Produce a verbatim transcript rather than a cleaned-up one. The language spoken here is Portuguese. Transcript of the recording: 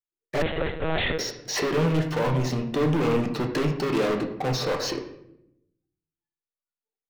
Estas taxas serão uniformes em todo o âmbito territorial do consórcio.